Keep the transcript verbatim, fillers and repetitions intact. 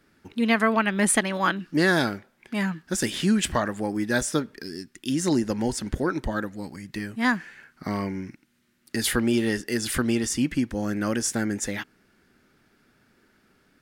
You never want to miss anyone. Yeah. Yeah. That's a huge part of what we, that's the easily the most important part of what we do. Yeah. Um, is for me to, is for me to see people and notice them and say,